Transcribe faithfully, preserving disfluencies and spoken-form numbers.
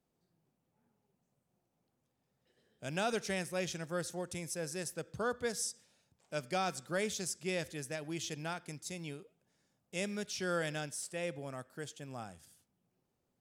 Another translation of verse fourteen says this: the purpose of God's gracious gift is that we should not continue immature and unstable in our Christian life.